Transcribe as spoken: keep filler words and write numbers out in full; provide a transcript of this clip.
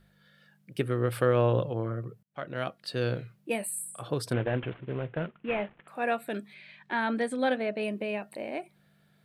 give a referral or partner up to yes. host an event or something like that? Yeah, quite often. Um, there's a lot of Airbnb up there.